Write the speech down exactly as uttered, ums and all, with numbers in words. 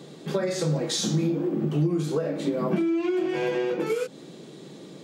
play some like sweet blues licks, you know.